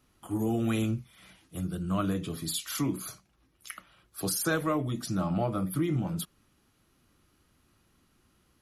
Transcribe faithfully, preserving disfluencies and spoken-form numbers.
growing in the knowledge of his truth. For several weeks now, more than three months,